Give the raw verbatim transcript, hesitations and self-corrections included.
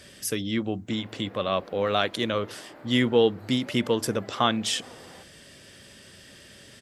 So you will beat people up, or like, you know, you will beat people to the punch